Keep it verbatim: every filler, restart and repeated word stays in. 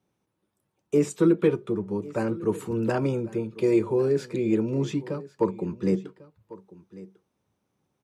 Esto le perturbó tan profundamente que dejó de escribir música por completo.